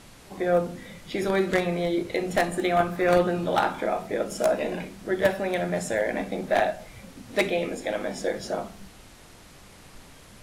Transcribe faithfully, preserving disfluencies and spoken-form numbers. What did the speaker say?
field. She's always bringing the intensity on field and the laughter off field, so I think yeah. we're definitely going to miss her, and I think that the game is going to miss her. So.